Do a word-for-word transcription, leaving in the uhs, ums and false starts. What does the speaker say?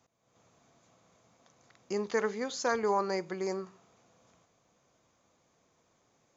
интервью с аленой блин